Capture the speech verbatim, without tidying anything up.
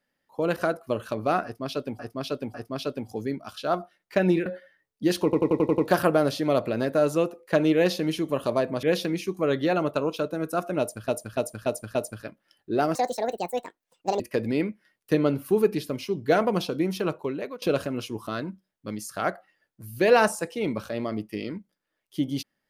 כל אחד כבר חווה את מה שאתם, את מה שאתם, את מה שאתם חווים עכשיו, כנראה, יש כל, כל, כל, כל, כל, כל כך הרבה אנשים על הפלנטה הזאת, כנראה שמישהו כבר חווה את מה, כנראה שמישהו כבר הגיע למטרות שאתם הצבתם לעצמך, עצמך, עצמך, עצמך, עצמכם. למה שלא תשאלו ותתייעצו איתם? מתקדמים, תמנפו ותשתמשו גם במשאבים של הקולגות שלכם לשולחן, במשחק, ולעסקים בחיים האמיתיים, כי גישה